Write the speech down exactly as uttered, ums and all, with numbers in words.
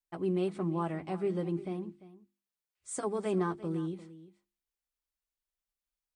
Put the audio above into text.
that we made from water every living thing? So will they not believe?